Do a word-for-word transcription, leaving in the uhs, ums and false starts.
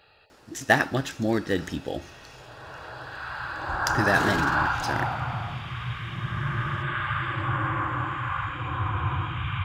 It's that much more dead people. That many more, sorry.